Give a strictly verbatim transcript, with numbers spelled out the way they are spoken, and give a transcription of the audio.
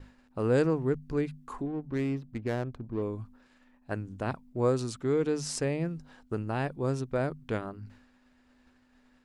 A little ripply, cool breeze began to blow, and that was as good as saying the night was about done.